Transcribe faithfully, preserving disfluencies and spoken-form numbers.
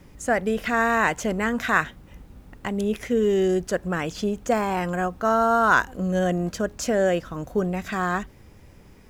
สวัสดีค่ะเชิญนั่งค่ะอันนี้คือจดหมายชี้แจงแล้วก็เงินชดเชยของคุณนะคะ